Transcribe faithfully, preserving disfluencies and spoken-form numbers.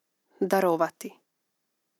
darovati.